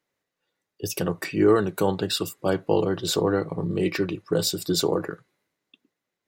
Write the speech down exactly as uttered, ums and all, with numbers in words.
It can occur in the context of bipolar disorder or major depressive disorder.